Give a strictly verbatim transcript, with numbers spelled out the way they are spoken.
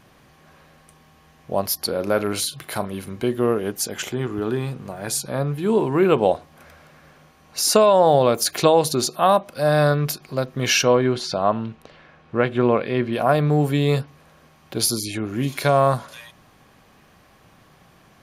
Once the letters become even bigger, it's actually really nice and view readable. So let's close this up and let me show you some regular A V I movie. This is Eureka.